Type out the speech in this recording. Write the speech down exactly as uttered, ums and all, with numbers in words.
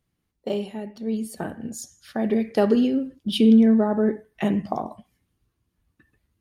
They had three sons: Frederick W., Junior Robert, and Paul.